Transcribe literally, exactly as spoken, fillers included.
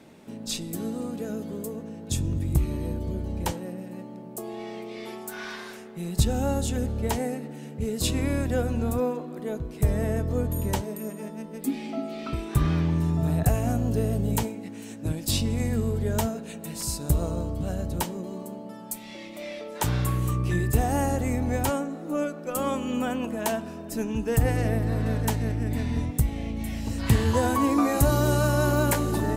지우려고 준비해볼게. 잊어줄게. 잊으려 노력해볼게. 왜 안 되니 널 지우려 애써봐도 기다리면 올 것만 같은데 일 년이면